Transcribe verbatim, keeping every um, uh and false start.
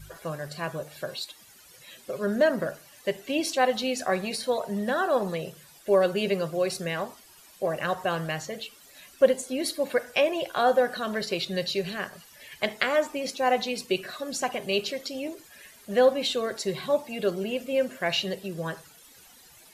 phone or tablet first. But remember that these strategies are useful not only for leaving a voicemail or an outbound message, but it's useful for any other conversation that you have. And as these strategies become second nature to you, they'll be sure to help you to leave the impression that you want